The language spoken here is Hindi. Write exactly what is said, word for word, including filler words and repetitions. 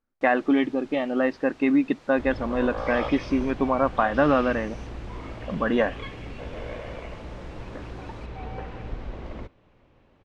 कैलकुलेट करके एनालाइज करके भी कितना क्या समय लगता है, किस चीज़ में तुम्हारा फायदा ज़्यादा रहेगा, बढ़िया है।